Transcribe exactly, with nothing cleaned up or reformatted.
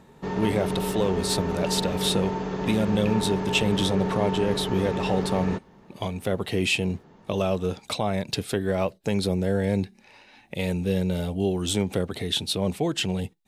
We have to flow with some of that stuff. So the unknowns of the changes on the projects, we had to halt on, on fabrication, allow the client to figure out things on their end, and then uh, we'll resume fabrication. So unfortunately,